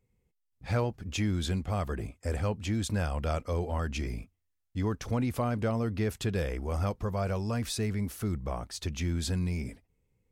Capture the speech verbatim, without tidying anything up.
Help Jews in Poverty at help jews now dot org. Your twenty-five dollars gift today will help provide a life-saving food box to Jews in need.